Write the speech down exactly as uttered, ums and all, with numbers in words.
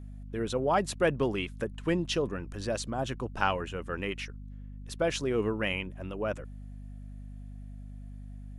There is a widespread belief that twin children possess magical powers over nature, especially over rain and the weather.